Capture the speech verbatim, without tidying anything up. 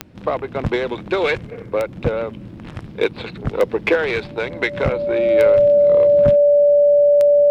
Probably going to be able to do it, but uh, it's a precarious thing because the uh,